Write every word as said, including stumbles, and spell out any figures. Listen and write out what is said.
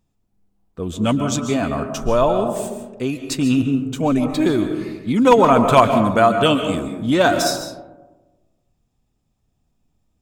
Those numbers again are twelve, eighteen, twenty-two. You know what I'm talking about, don't you? Yes.